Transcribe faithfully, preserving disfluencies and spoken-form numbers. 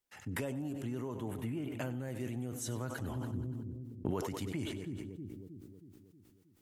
Гони природу в дверь, она вернется в окно. Вот и теперь